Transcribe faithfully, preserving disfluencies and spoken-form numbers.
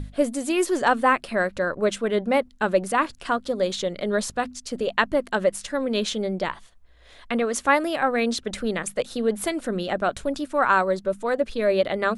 His disease was of that character which would admit of exact calculation in respect to the epoch of its termination in death. And it was finally arranged between us that he would send for me about twenty-four hours before the period announced